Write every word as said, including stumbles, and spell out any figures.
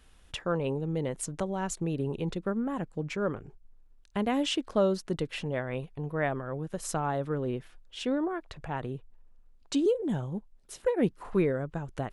turning the minutes of the last meeting into grammatical German. And as she closed the dictionary and grammar with a sigh of relief, she remarked to Patty, "Do you know, it's very queer about that